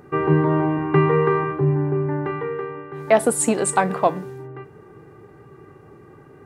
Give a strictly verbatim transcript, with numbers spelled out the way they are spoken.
Erstes Ziel ist Ankommen.